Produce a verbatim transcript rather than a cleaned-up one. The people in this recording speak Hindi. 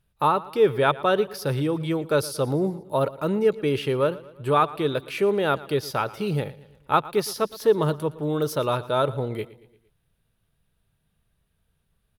आपके व्यापारिक सहयोगियों का समूह और अन्य पेशेवर जो आपके लक्ष्यों में आपके साथी हैं, आपके सबसे महत्वपूर्ण सलाहकार होंगे।